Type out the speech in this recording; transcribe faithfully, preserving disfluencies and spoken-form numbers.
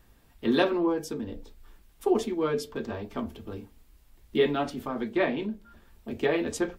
eleven words a minute, forty words per day comfortably. The N ninety-five again, again a typical